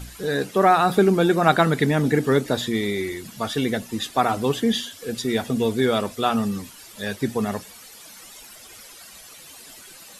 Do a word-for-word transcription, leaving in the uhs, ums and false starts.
Ε, τώρα, αν θέλουμε λίγο να κάνουμε και μια μικρή προέκταση, Βασίλη, για τις παραδόσεις έτσι, αυτών των δύο αεροπλάνων ε, τύπων αεροπλάνων.